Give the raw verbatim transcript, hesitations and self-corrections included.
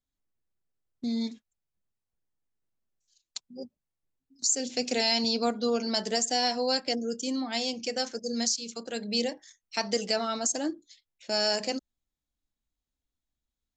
مم. نفس الفكرة يعني برضو المدرسة هو كان روتين معين كده فضل ماشي فترة كبيرة لحد الجامعة مثلا. فكان